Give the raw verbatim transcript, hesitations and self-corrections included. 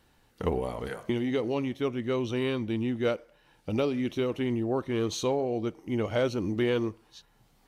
Oh, wow, yeah. You know, you got one utility goes in, then you got another utility and you're working in soil that, you know, hasn't been